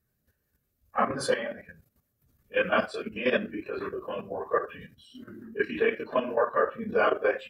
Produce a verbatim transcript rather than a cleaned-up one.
I'm going to say Anakin. And that's, again, because of the Clone War cartoons. Mm-hmm. If you take the Clone War cartoons out of that,